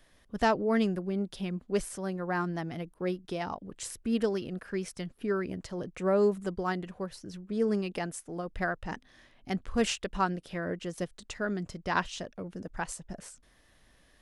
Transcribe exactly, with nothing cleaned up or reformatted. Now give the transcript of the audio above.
Without warning, the wind came whistling around them in a great gale, which speedily increased in fury until it drove the blinded horses reeling against the low parapet and pushed upon the carriage as if determined to dash it over the precipice.